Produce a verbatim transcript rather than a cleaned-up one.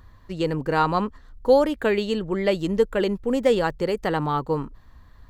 எனும் கிராமம் கோரிக்கழியில் உள்ள இந்துக்களின் புனித யாத்திரை தலமாகும்.